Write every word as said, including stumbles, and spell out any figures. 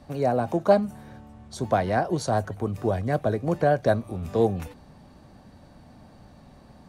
ia lakukan supaya usaha kebun buahnya balik modal dan untung.